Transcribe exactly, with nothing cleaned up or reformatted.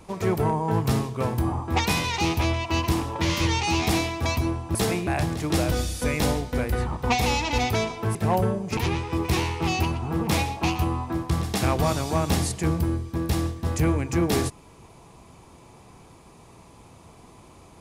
Don't you wanna go? Let's be back to that same old place. It's home. Now one and one is two, two and two is